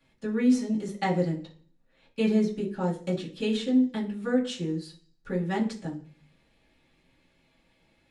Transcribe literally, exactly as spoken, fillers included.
The reason is evident. It is because education and virtues prevent them.